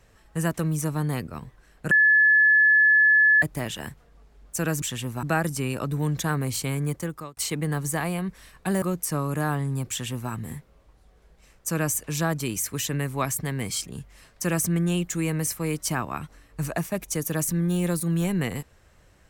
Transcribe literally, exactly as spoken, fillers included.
zatomizowanego eterze. Coraz przeżywa. Bardziej odłączamy się nie tylko od siebie nawzajem, ale tego, co realnie przeżywamy. Coraz rzadziej słyszymy własne myśli, coraz mniej czujemy swoje ciała. W efekcie coraz mniej rozumiemy,